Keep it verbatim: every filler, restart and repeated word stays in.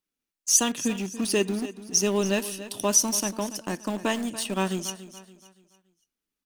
cinq rue du Pousadou, zéro neuf, trois cent cinquante à Campagne-sur-Arize.